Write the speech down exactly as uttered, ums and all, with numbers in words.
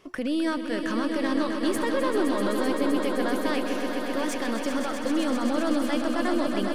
クリーンアップ鎌倉のインスタグラムも覗いてみてください。詳しくは後ほど海を守ろうのサイトからもリンク